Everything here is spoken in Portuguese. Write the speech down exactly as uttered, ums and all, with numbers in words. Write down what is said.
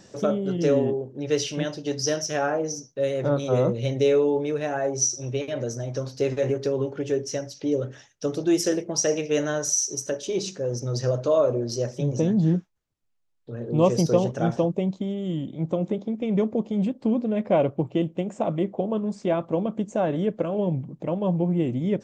O fato do E. teu investimento de duzentos reais é, Aham. rendeu mil reais em vendas, né? Então, tu teve ali o teu lucro de oitocentos pila. Então, tudo isso ele consegue ver nas estatísticas, nos relatórios e afins, né? Entendi. O, o Nossa, gestor de então, então tráfego. tem que, então tem que entender um pouquinho de tudo, né, cara? Porque ele tem que saber como anunciar para uma pizzaria, para uma, para uma hamburgueria,